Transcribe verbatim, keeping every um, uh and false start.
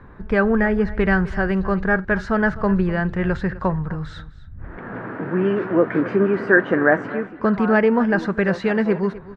que aún hay esperanza de encontrar personas con vida entre los escombros. Continuaremos las operaciones de búsqueda